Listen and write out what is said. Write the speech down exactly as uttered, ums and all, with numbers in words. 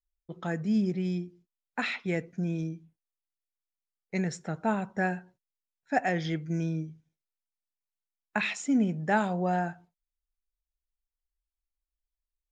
القدير أحيتني، إن استطعت فأجبني، أحسن الدعوى